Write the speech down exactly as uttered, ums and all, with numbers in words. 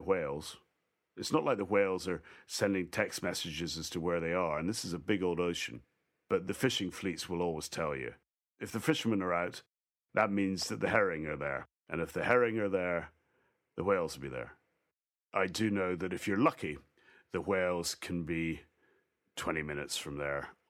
whales. It's not like the whales are sending text messages as to where they are, and this is a big old ocean. But the fishing fleets will always tell you. If the fishermen are out, that means that the herring are there. And if the herring are there, the whales will be there. I do know that if you're lucky, the whales can be twenty minutes from there